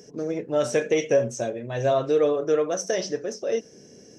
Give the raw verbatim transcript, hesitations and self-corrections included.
não, não acertei tanto, sabe? Mas ela durou, durou bastante. Depois foi